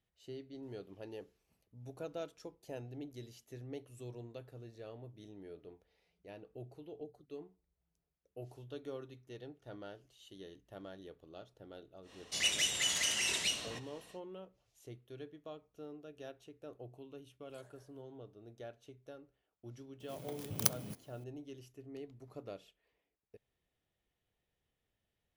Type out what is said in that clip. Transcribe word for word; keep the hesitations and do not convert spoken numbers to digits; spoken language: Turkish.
Şeyi bilmiyordum, hani bu kadar çok kendimi geliştirmek zorunda kalacağımı bilmiyordum. Yani okulu okudum. Okulda gördüklerim temel şey, temel yapılar, temel algı yapısı. Ondan sonra sektöre bir baktığında gerçekten okulda hiçbir alakasının olmadığını, gerçekten ucu bucağı olmayıp sadece kendini geliştirmeyi bu kadar